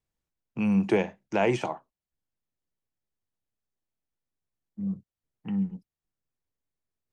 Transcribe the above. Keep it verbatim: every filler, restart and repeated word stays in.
嗯，对，来一勺。嗯嗯。